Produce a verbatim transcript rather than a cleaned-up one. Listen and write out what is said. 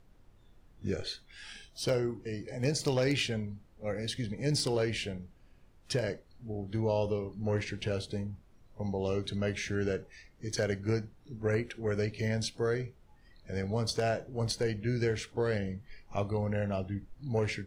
Yes. So a, an installation, or excuse me, insulation tech will do all the moisture testing from below to make sure that it's at a good rate where they can spray. And then once that, once they do their spraying, I'll go in there and I'll do moisture